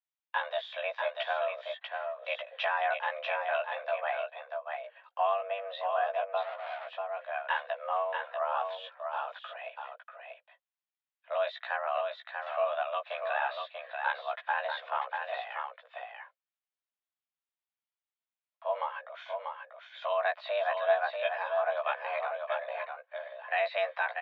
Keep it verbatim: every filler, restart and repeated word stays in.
and the slithy toes did gyre and jingle in the wave. All mimsy were the burrows, and the mole broths outgrape. Lewis Carroll through the looking glass, and what Alice found there. Pomahdus. Suuret siivet löivät yhä horjuvan neidon yllä. Reisiin tarttui